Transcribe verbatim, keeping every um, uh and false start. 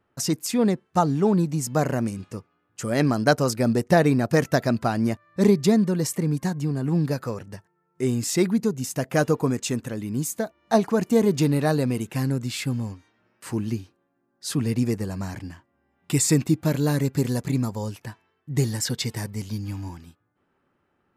la sezione palloni di sbarramento, cioè mandato a sgambettare in aperta campagna, reggendo l'estremità di una lunga corda, e in seguito distaccato come centralinista al quartiere generale americano di Chaumont. Fu lì, sulle rive della Marna, che sentì parlare per la prima volta della Società degli Gnomoni.